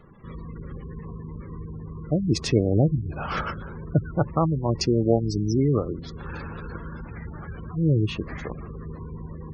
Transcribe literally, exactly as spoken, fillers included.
Only tier eleven, you know. I'm in my tier ones and zeros. Yeah, we should be fun.